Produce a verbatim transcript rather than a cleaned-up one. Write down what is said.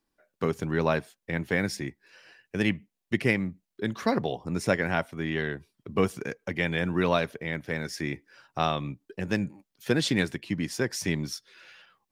both in real life and fantasy. And then he became incredible in the second half of the year, both again in real life and fantasy. Um, and then finishing as the Q B six seems